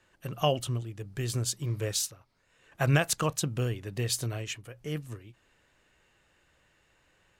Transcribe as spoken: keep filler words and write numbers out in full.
and ultimately the business investor. And that's got to be the destination for every